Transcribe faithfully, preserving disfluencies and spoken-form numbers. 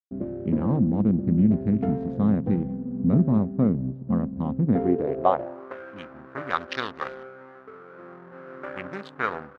In our modern communication society, mobile phones are a part of everyday life, even for young children. In this film,